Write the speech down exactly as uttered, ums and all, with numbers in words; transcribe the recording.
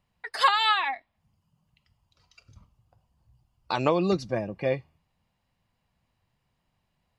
car! I know it looks bad, okay?